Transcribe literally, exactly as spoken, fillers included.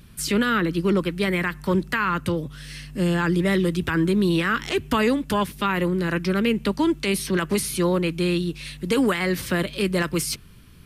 di quello che viene raccontato eh, a livello di pandemia, e poi un po' fare un ragionamento con te sulla questione dei, del welfare e della questione